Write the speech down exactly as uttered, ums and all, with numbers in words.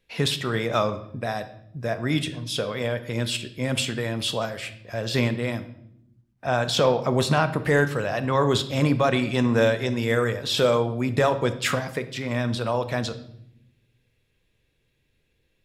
history of that that region. So Amsterdam slash Zaandam. Uh, so I was not prepared for that, nor was anybody in the in the area. So we dealt with traffic jams and all kinds of